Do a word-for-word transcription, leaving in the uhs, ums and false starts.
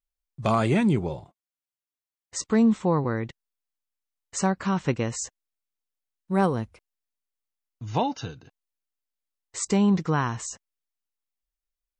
Biannual. Spring forward. Sarcophagus. Relic. Vaulted. Stained glass.